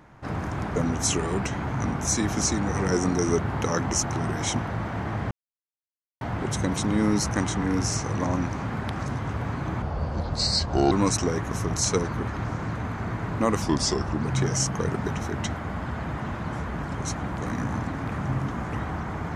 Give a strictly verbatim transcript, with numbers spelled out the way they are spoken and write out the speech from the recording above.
Emirates Road. And see if you see in the horizon there's a dark discoloration which continues, continues along. It's almost like a full circle. Not a full circle, but yes, quite a bit of it. Just going around.